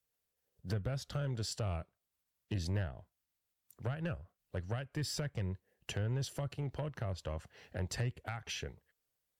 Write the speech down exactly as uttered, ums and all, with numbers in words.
The best time to start is now. Right now. Like right this second, turn this fucking podcast off and take action.